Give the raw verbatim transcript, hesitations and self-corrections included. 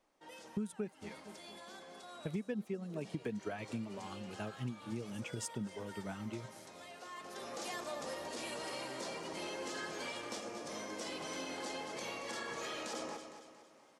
Who's with you? Have you been feeling like you've been dragging along without any real interest in the world around you?